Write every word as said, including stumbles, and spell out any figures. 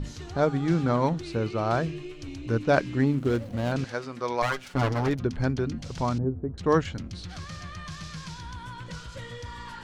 "Have you know," says I, "that that green goods man hasn't a large family dependent upon his extortions?"